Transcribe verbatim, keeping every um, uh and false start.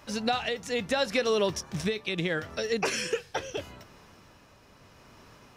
It's not, it's, it does get a little thick in here. It's,